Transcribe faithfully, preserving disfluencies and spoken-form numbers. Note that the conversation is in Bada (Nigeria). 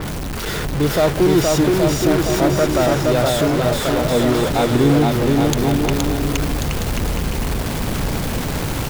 Bifakul sisi fatata yasu oyu agri agri